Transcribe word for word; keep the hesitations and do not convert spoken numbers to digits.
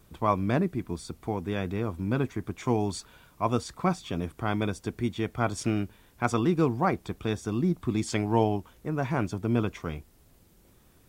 While many people support the idea of military patrols, others question if Prime Minister P J Patterson has a legal right to place the lead policing role in the hands of the military.